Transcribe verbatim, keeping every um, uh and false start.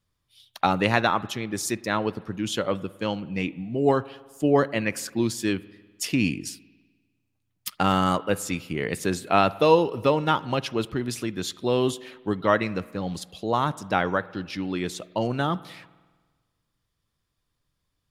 Uh, they had the opportunity to sit down with the producer of the film, Nate Moore, for an exclusive tease. Uh, let's see here. It says, uh, though though not much was previously disclosed regarding the film's plot, director Julius Onah